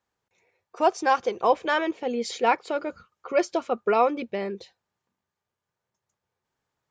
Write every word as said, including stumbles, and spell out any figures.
Kurz nach den Aufnahmen verließ Schlagzeuger Christopher Brown die Band.